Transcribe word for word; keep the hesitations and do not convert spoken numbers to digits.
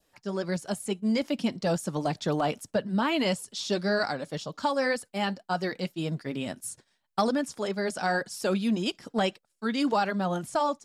delivers a significant dose of electrolytes, but minus sugar, artificial colors, and other iffy ingredients. Element's flavors are so unique, like fruity watermelon salt,